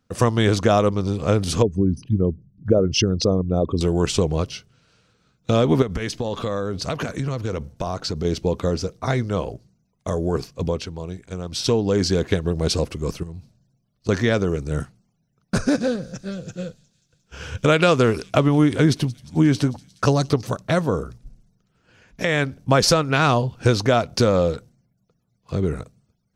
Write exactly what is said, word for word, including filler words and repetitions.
from me has got them, and I just hopefully, you know, got insurance on them now because they're worth so much. Uh, we've got baseball cards. I've got, you know, I've got a box of baseball cards that I know are worth a bunch of money, and I'm so lazy I can't bring myself to go through them. It's like, yeah, they're in there. And I know they're, I mean, we I used to we used to collect them forever. And my son now has got, uh, I better not,